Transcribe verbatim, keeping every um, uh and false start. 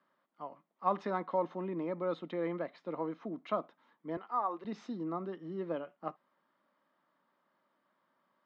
Ja, allt sedan Carl von Linné började sortera in växter har vi fortsatt med en aldrig sinande iver att